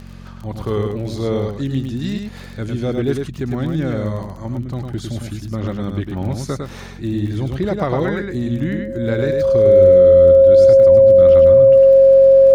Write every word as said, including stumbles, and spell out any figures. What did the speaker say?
Entre onze heures et midi, Viva Bélève qui témoigne euh, en même temps que son fils Benjamin Beckmans. Et ils ont pris la parole et lu la lettre euh, de Satan de Benjamin.